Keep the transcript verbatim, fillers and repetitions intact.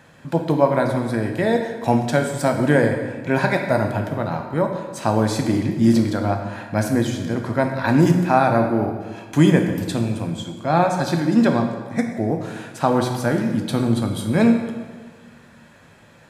불법 도박을 한 선수에게 검찰 수사 의뢰를 하겠다는 발표가 나왔고요. 사월 십이일 이혜진 기자가 말씀해 주신 대로 그간 아니다라고 부인했던 이천웅 선수가 사실을 인정했고, 사월 십사일 이천웅 선수는